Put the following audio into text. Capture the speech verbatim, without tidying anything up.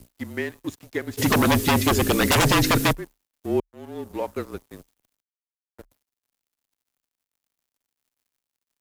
कि मैं उसकी केमिस्ट्री को मैंने चेंज कैसे करना है, कैसे चेंज करते हैं, वो ब्लॉकर्स लगते हैं।